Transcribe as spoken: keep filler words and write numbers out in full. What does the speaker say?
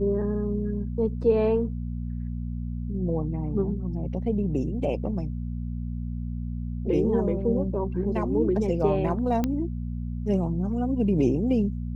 Nha Trang. Mùa này hả? Ừ. Mùa này tao thấy đi biển đẹp lắm mày. Biển Kiểu là biển Phú Quốc đâu, biển hay là nóng, muốn biển ở Nha Sài Gòn Trang? nóng lắm. Sài Gòn nóng lắm, thôi đi biển đi.